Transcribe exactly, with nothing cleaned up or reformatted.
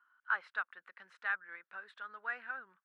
I stopped at the constabulary post on the way home.